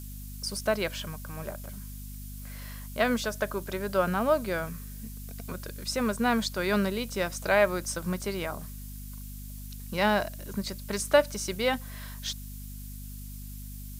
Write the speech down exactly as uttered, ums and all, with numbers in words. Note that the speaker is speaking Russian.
с устаревшим аккумулятором. Я вам сейчас такую приведу аналогию. Вот все мы знаем, что ионы лития встраиваются в материал. Я, значит, представьте себе,